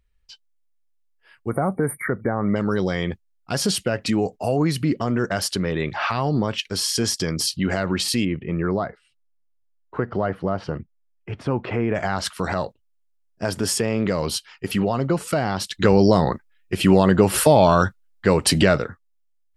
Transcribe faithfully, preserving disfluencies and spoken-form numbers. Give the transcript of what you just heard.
Without this trip down memory lane, I suspect you will always be underestimating how much assistance you have received in your life. Quick life lesson. It's okay to ask for help. As the saying goes, if you want to go fast, go alone. If you want to go far, go together.